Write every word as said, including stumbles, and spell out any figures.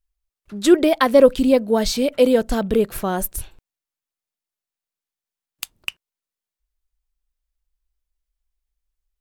Jude atherũkirie ngwacĩ ĩrĩo ta breakfast.